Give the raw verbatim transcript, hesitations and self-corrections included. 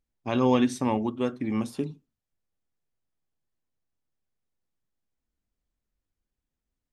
هل هو لسه موجود دلوقتي بيمثل؟